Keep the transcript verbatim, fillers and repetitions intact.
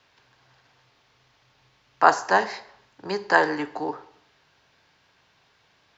поставь металлику